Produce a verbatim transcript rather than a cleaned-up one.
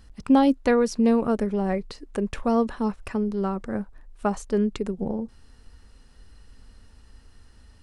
At night there was no other light than twelve half candelabra fastened to the wall.